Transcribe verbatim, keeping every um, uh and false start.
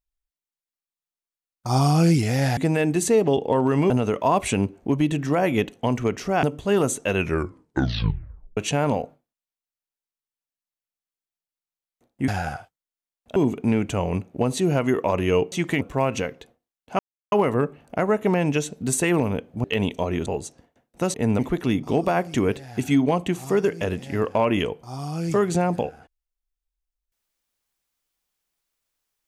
Oh yeah. You can then disable or remove. Another option would be to drag it onto a track in the playlist editor. A channel. You can move new tone once you have your audio. You can project. However, I recommend just disabling it with any audio tools. Thus, in them quickly go back to it if you want to further edit your audio. For example,